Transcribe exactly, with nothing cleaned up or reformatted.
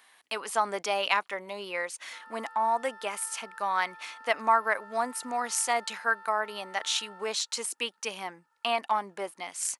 It was on the day after New Year's, when all the guests had gone, that Margaret once more said to her guardian that she wished to speak to him, and on business.